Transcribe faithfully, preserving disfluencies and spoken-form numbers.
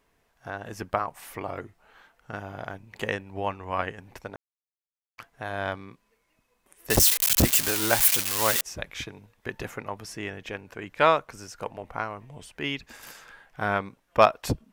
uh, is about flow uh, and getting one right into the next. Um, this particular left and right section, a bit different obviously in a Gen three car because it's got more power and more speed, um, but